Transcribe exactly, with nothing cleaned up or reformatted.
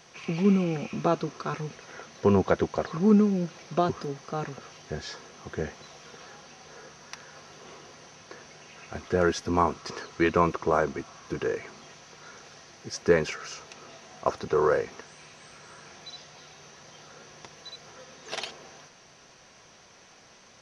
Gunung Batu Karu. Gunung Batu Karu. Gunung Batu Karu. Yes, okay. And there is the mountain. We don't climb it today. It's dangerous after the rain.